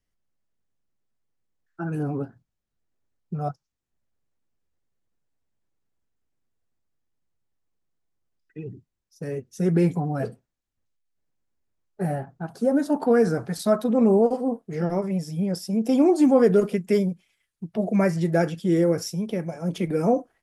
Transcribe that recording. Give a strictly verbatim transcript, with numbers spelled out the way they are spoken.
Caramba. Nossa, sei, sei bem como é. É, aqui é a mesma coisa, o pessoal é tudo novo, jovenzinho, assim. Tem um desenvolvedor que tem um pouco mais de idade que eu, assim, que é antigão,